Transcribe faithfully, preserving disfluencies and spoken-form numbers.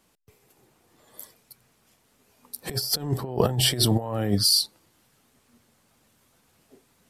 He's simple and she's wise.